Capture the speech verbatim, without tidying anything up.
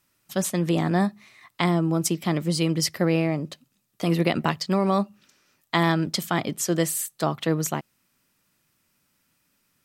office in Vienna um, once he'd kind of resumed his career and things were getting back to normal. Um, to find so this doctor was like,